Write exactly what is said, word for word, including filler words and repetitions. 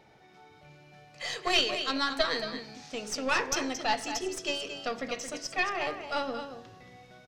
Wait, Wait I'm not I'm done. done. Thanks for watching the Classy Team Skate. Don't forget to subscribe. Oh.